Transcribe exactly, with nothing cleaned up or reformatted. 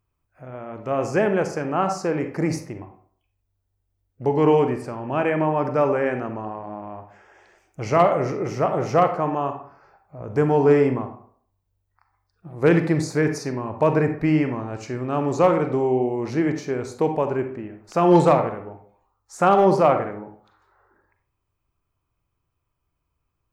da zemlja se naseli Kristima. Bogorodicama, Marijama Magdalenama, ža, ža, Žakama, Demolejima, velikim svecima, Padrepijima. Znači, nam u Zagrebu živit će sto Padrepija. Samo u Zagrebu. Samo u Zagrebu.